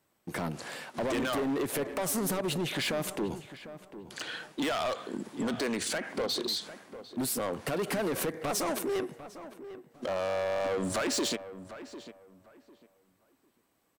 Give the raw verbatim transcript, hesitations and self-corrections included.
kann. Aber genau. Mit den Effektbuses habe ich nicht geschafft, du. Ja, mit den Effektbuses. Kann ich keinen Effektbus aufnehmen? Äh, weiß ich nicht.